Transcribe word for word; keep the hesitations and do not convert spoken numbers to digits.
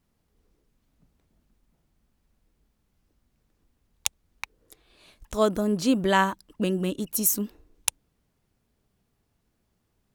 Trodonjibla gbengben itisu.